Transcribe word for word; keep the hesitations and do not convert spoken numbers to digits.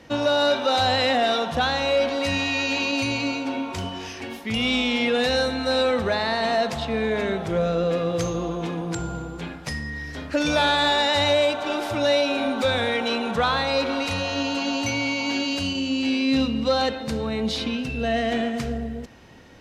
Love I held tightly, feeling the rapture grow, like a flame burning brightly. But when she left,